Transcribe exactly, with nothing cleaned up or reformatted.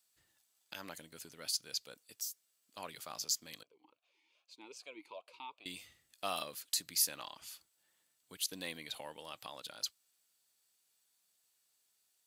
I'm not going to go through the rest of this, but it's audio files is mainly the one. So now this is going to be called copy of to be sent off, which the naming is horrible. I apologize.